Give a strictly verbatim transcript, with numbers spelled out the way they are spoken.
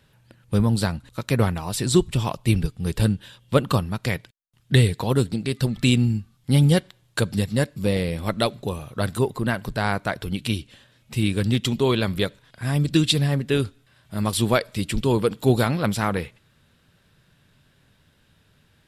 với mong rằng các cái đoàn đó sẽ giúp cho họ tìm được người thân vẫn còn mắc kẹt để có được những cái thông tin nhanh nhất, cập nhật nhất về hoạt động của đoàn cứu hộ cứu nạn của ta tại Thổ Nhĩ Kỳ. Thì gần như chúng tôi làm việc hai mươi bốn trên hai mươi bốn. À, mặc dù vậy thì chúng tôi vẫn cố gắng làm sao để